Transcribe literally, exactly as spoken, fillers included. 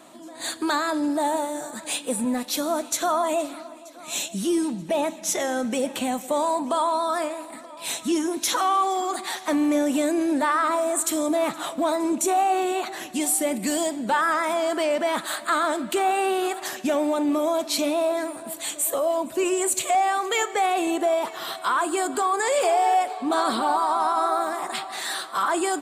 My love is not your toy. You better be careful, boy. You told a million lies to me. One day you said goodbye, baby. I gave you one more chance. So please tell me, baby, are you gonna hit my heart? Are you